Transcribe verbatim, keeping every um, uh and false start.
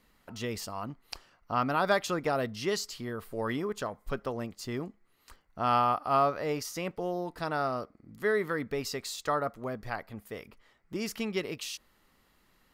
JSON. Um, and I've actually got a gist here for you, which I'll put the link to, uh, of a sample kind of very, very basic startup Webpack config. These can get extremely